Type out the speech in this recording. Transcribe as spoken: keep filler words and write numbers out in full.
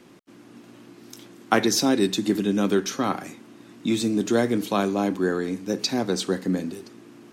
I decided to give it another try, using the Dragonfly library that Tavis recommended.